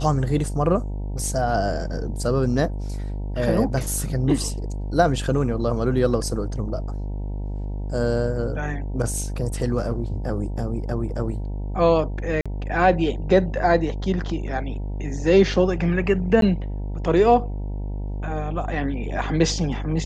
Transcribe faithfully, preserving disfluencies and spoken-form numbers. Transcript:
من غيري في مرة، بس آه، بسبب ما آه، خانوك. بس كان نفسي. لا مش خانوني والله، هم قالوا لي يلا وصلوا، قلت لهم لا. آه، تمام. بس كانت حلوة قوي قوي قوي قوي قوي. اه آه، قاعد ي- بجد قاعد يحكي لك يعني ازاي الشاطئ جميلة جدا بطريقة. آه لا يعني حمسني حمسني